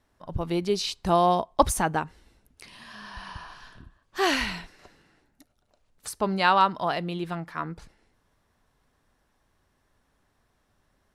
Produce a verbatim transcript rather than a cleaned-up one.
opowiedzieć, to obsada. Wspomniałam o Emily Van Camp.